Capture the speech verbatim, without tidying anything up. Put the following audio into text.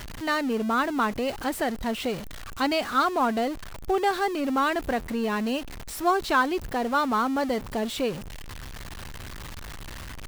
ના નિર્માણ માટે અસર થશે અને આ મોડલ પુનઃનિર્માણ પ્રક્રિયાને સ્વચાલિત કરવામાં મદદ કરશે.